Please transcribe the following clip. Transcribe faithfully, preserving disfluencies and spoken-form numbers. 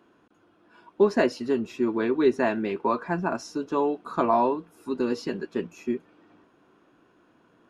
欧塞奇镇区为位在美国堪萨斯州克劳福德县的镇区。